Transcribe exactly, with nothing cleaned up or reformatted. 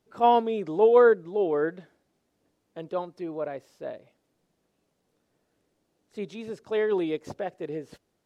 call me Lord, Lord, and don't do what I say. See, Jesus clearly expected his